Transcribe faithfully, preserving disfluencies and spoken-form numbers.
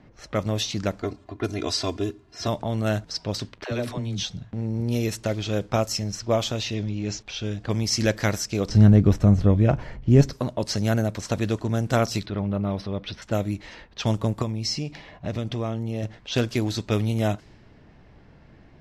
sprawności dla konkretnej osoby, są one w sposób telefoniczny. Nie jest tak, że pacjent zgłasza się i jest przy komisji lekarskiej oceniany jego stan zdrowia. Jest on oceniany na podstawie dokumentacji, którą dana osoba przedstawi członkom komisji, ewentualnie wszelkie uzupełnienia